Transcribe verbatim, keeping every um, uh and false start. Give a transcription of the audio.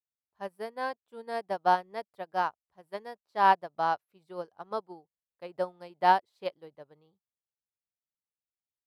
ꯐꯖꯅ ꯆꯨꯅꯗꯕ ꯅꯠꯇ꯭ꯔꯒ ꯐꯖꯅ ꯆꯥꯗꯕ ꯐꯤꯖꯣꯜ ꯑꯃꯕꯨ ꯀꯩꯗꯧꯉꯩꯗ ꯁꯦꯠꯂꯣꯏꯗꯕꯅꯤ꯫